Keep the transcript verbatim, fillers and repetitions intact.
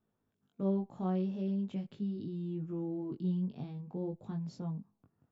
Loh Kok Heng Jackie Yi Ru Ying and Koh Guan Song